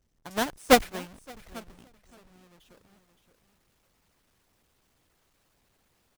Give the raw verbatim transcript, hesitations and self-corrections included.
I'm not suffering from company.